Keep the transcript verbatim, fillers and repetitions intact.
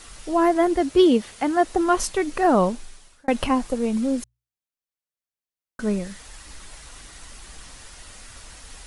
"Why then the beef, and let the mustard go?" cried Catherine, who was angrier.